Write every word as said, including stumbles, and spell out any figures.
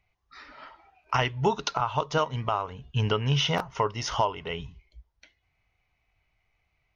I booked a hotel in Bali, Indonesia for this holiday.